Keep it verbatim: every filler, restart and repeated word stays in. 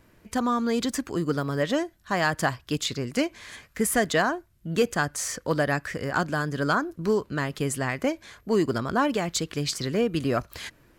Tamamlayıcı tıp uygulamaları hayata geçirildi. Kısaca GETAT olarak adlandırılan bu merkezlerde bu uygulamalar gerçekleştirilebiliyor.